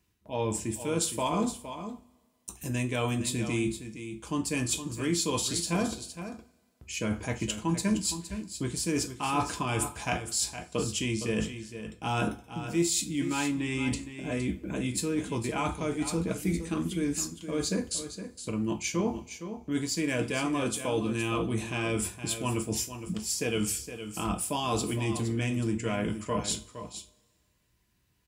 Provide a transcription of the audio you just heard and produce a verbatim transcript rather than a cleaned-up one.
of the first file, file and then go into then go the, into the Contents, Contents Resources, Resources tab, tab, show Package show Contents. Contents. So we can see this archive packs.gz. Uh, uh, this you may need a, a utility called the archive utility. I think it comes with O S X, but I'm not sure. We can see in our downloads folder now we have this wonderful set of uh, files that we need to manually drag across.